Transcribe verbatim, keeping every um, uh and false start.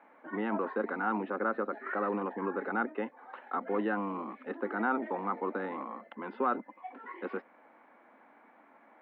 miembros del canal. Muchas gracias a cada uno de los miembros del canal que apoyan este canal con un aporte mensual. Eso es